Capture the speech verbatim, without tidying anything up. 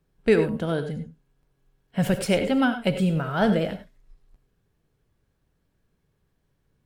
beundrede dem. Han fortalte mig, at de er meget værd.